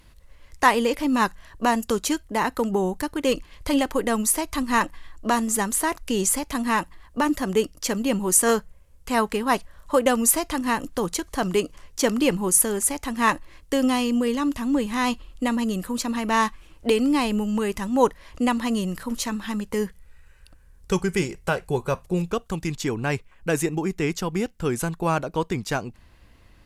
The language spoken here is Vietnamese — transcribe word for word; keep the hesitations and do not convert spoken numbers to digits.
Tại lễ khai mạc, ban tổ chức đã công bố các quyết định thành lập Hội đồng xét thăng hạng, Ban giám sát kỳ xét thăng hạng, Ban thẩm định chấm điểm hồ sơ. Theo kế hoạch, Hội đồng xét thăng hạng tổ chức thẩm định chấm điểm hồ sơ xét thăng hạng từ ngày mười lăm tháng mười hai năm hai nghìn không trăm hai mươi ba đến ngày mười tháng một năm hai nghìn không trăm hai mươi tư. Thưa quý vị, tại cuộc gặp cung cấp thông tin chiều nay, đại diện Bộ Y tế cho biết thời gian qua đã có tình trạng